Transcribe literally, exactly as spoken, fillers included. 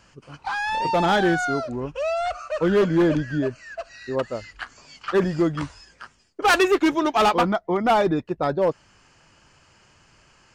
Pụta na ha na-ese okwu onye eli elighị ya ịghọta eligo gị ife adịghị ka ifu n'ụkpalakpa onye anyị dị kịta jọt